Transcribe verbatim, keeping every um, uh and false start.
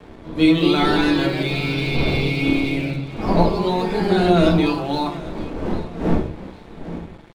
بالعالمين الرحمن الرحيم